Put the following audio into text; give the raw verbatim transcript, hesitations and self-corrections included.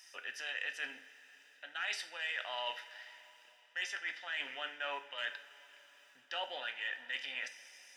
But it's a it's an, a nice way of basically playing one note but doubling it and making it